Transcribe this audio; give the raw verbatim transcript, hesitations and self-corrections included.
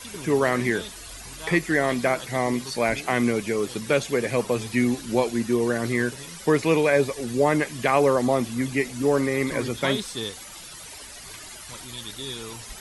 to around here. Patreon.com slash I'm No Joe is the best way to help us do what we do around here. For as little as one dollar a month, you get your name so as a thank you. What you need to do